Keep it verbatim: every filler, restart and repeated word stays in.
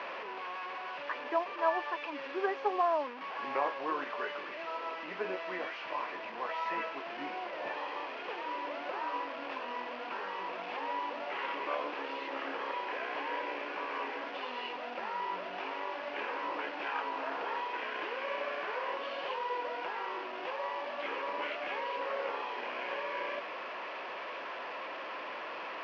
I don't know if I can do this alone. Do not worry, Gregory. Even if we are spotted, you are safe with me.